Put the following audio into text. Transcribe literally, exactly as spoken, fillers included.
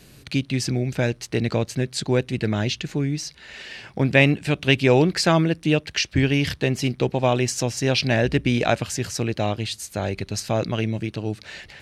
gibt in unserem Umfeld, denen geht es nicht so gut wie den meisten von uns. Und wenn für die Region gesammelt wird, spüre ich, dann sind die Oberwalliser sehr schnell dabei, einfach sich solidarisch zu zeigen. Das fällt mir immer wieder auf.